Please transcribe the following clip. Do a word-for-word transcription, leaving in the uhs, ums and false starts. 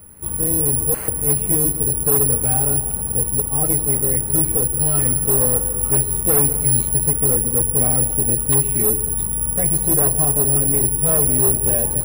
Extremely important issue for the state of Nevada. This is obviously a very crucial time for this state, in particular with regards to this issue. Frankie Cedal Papa wanted me to tell you that